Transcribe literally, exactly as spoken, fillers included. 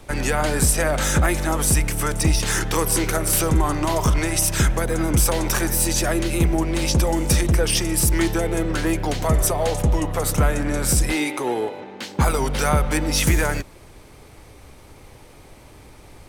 Ein Jahr ist her, ein knappes Sieg für dich, trotzdem kannst du immer noch nichts. Bei deinem Sound tritt sich ein Emo nicht und Hitler schießt mit einem Lego-Panzer auf Bulpas kleines Ego. Hallo, da bin ich wieder.